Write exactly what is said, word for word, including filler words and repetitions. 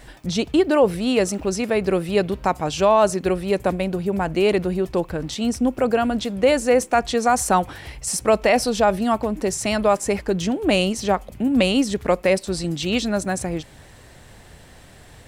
de hidrovias, inclusive a hidrovia do Tapajós, hidrovia também do Rio Madeira e do Rio Tocantins, no programa de desestatização. Esses protestos já vinham acontecendo há cerca de um mês, já um mês de protestos indígenas nessa região.